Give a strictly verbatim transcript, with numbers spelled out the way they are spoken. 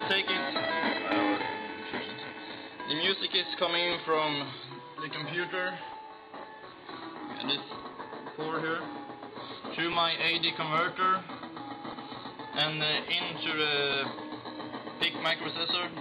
Take it. The music is coming from the computer and this port here to my A D converter and uh, into the PIC microprocessor.